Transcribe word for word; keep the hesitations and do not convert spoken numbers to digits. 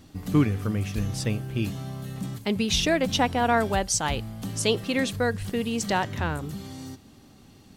Food information in Saint Pete. And be sure to check out our website, S T Petersburg Foodies dot com.